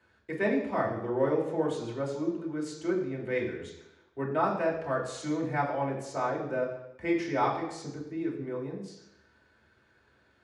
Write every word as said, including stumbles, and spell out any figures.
If any part of the royal forces resolutely withstood the invaders, would not that part soon have on its side the patriotic sympathy of millions?